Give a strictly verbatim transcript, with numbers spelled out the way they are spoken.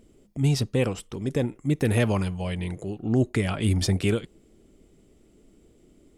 mihin se perustuu? Miten, miten hevonen voi niin kuin lukea ihmisen kirjoja?